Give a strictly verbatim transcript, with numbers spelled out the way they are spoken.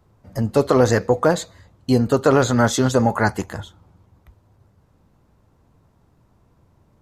En totes les èpoques i en totes les nacions democràtiques.